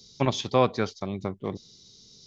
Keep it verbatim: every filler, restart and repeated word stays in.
منشطات يا اسطى اللي انت بتقول.